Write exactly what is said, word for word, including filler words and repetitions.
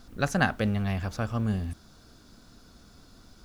ลักษณะเป็นยังไงครับสร้อยข้อมือ